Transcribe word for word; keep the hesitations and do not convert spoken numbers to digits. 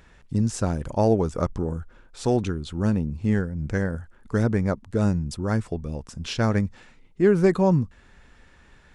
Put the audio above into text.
Inside, all was uproar, soldiers running here and there, grabbing up guns, rifle belts, and shouting, "Here they come!"